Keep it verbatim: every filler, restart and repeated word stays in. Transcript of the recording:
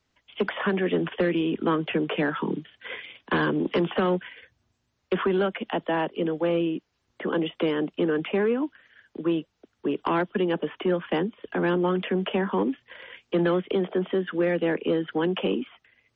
six hundred thirty long-term care homes. Um, and so if we look at that in a way to understand, in Ontario, we we are putting up a steel fence around long-term care homes. In those instances where there is one case